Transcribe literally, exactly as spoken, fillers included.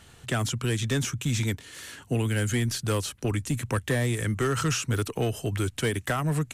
Amerikaanse presidentsverkiezingen. Ollongren vindt dat politieke partijen en burgers met het oog op de Tweede Kamerverkiezingen